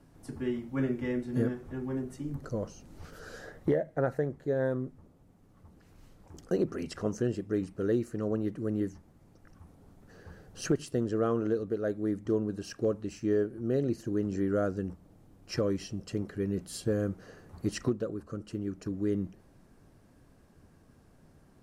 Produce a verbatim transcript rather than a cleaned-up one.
to be winning games in, yep. a, in a winning team. Of course. Yeah, and I think um, I think it breeds confidence, it breeds belief. You know, when you when you've switched things around a little bit, like we've done with the squad this year, mainly through injury rather than choice and tinkering. It's um, it's good that we've continued to win